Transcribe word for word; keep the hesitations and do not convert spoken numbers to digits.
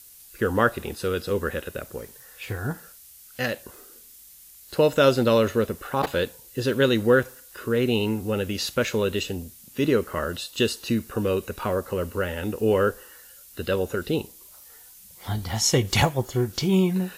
pure marketing, so it's overhead at that point. Sure. At twelve thousand dollars worth of profit, is it really worth creating one of these special edition video cards just to promote the PowerColor brand or the Devil thirteen? It does say Devil thirteen.